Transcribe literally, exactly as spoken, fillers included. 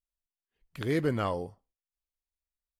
Grebenau